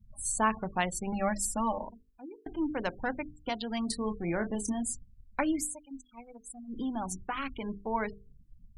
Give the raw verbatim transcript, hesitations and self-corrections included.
sacrificing your soul. Are you looking for the perfect scheduling tool for your business? Are you sick and tired of sending emails back and forth,